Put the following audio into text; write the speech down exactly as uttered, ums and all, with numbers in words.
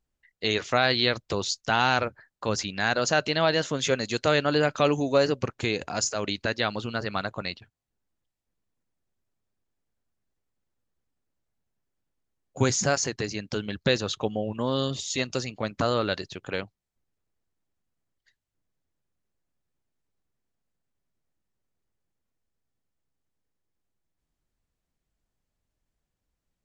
Air fryer, tostar, cocinar, o sea, tiene varias funciones. Yo todavía no le he sacado el jugo a eso porque hasta ahorita llevamos una semana con ella. Cuesta setecientos mil pesos, como unos ciento cincuenta dólares, yo creo.